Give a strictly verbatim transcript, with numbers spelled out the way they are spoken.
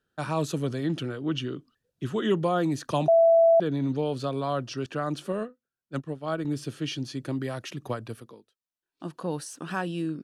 a house over the internet, would you? If what you're buying is complex and involves a large risk transfer, then providing this efficiency can be actually quite difficult. Of course, how you